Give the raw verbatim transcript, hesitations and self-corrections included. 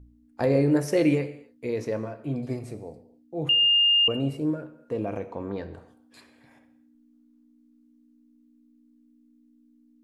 Ahí hay una serie, eh, se llama Invincible. Uf, buenísima, te la recomiendo.